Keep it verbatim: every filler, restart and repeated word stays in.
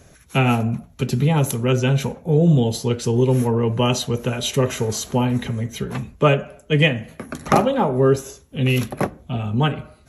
Um, but to be honest, the residential almost looks a little more robust with that structural spline coming through. But again, probably not worth any uh, money.